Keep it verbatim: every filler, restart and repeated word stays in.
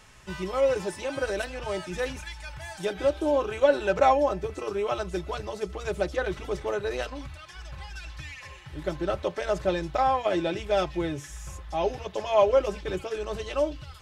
veintinueve de septiembre del año noventa y seis, y ante otro rival bravo, ante otro rival ante el cual no se puede flaquear, el Club Sport Herediano. El campeonato apenas calentaba y la liga pues aún no tomaba vuelo, así que el estadio no se llenó.